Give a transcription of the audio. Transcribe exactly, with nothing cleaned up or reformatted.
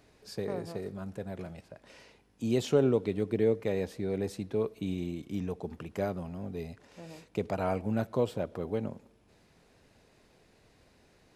se, uh-huh. se mantener la mesa. Y eso es lo que yo creo que haya sido el éxito y, y lo complicado, ¿no? De, uh-huh. que para algunas cosas, pues bueno,